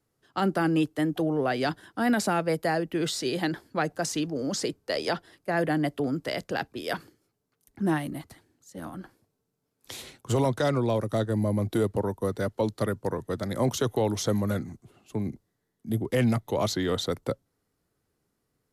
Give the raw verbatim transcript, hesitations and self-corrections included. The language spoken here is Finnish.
antaa niiden tulla ja aina saa vetäytyä siihen vaikka sivuun sitten ja käydä ne tunteet läpi ja näin, että se on. Kun sulla on käynyt, Laura, kaiken maailman työporukoita ja polttariporukoita, niin onko joku ollut semmoinen sun niin kuin ennakkoasioissa, että